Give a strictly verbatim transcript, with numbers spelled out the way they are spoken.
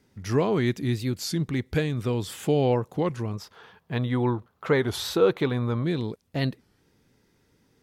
draw it is you'd simply paint those four quadrants and you'll create a circle in the middle. And